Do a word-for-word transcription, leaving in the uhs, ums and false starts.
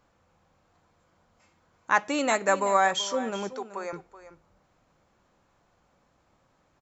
а ты иногда бываешь шумным и тупым